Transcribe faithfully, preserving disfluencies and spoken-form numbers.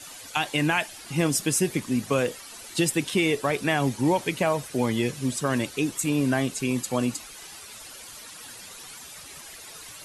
I, and not him specifically, but just a kid right now who grew up in California, who's turning eighteen, nineteen, twenty.